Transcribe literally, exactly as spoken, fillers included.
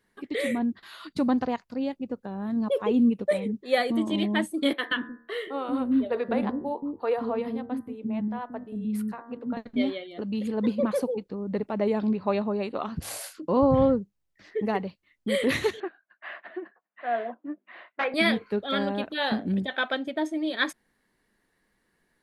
Itu cuman cuman teriak-teriak gitu kan, ngapain gitu kan. Iya, itu ciri Oh. khasnya. Uh, Ya, lebih baik aku hoya-hoyahnya pas di meta apa di ska gitu kan ya, ya, ya, ya. lebih lebih masuk gitu daripada yang di hoya-hoya itu ah oh enggak deh gitu. Kayaknya gitu, kita percakapan kita sini as